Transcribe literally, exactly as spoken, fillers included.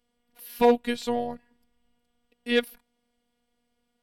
focus on. If